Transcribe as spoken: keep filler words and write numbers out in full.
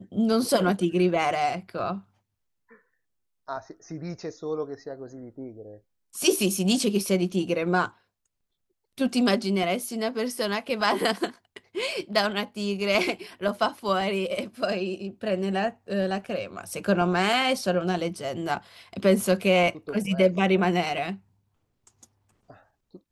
Non sono tigri vere, ecco. Ah, si, si dice solo che sia così di tigre. Sì, sì, si dice che sia di tigre, ma tu ti immagineresti una persona che va da, da una tigre, lo fa fuori e poi prende la, eh, la crema? Secondo me è solo una leggenda e penso che Tutto così può debba essere. rimanere. Tu-